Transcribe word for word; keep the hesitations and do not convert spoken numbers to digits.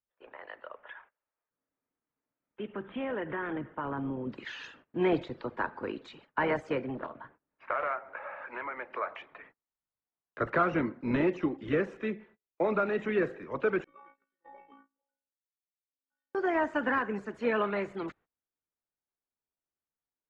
ti mene dobro. Ti po cijele dane palamudiš. Neće to tako ići, a ja sjedim doma. Stara, nemoj me tlačiti. Kad kažem neću jesti, onda neću jesti. Od tebe ću... Što da ja sad radim sa cijelom mesnom?